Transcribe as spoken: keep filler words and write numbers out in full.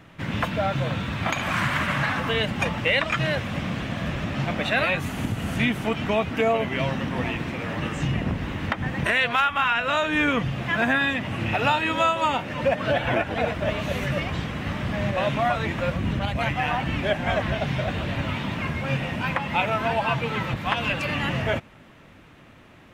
What is cocktail? What is Campechana? Yes, seafood cocktail. We all remember what each other orders. Hey, Mama, I love you. Hey, I love you, Mama. Bob Marley. I don't know what happened with my father.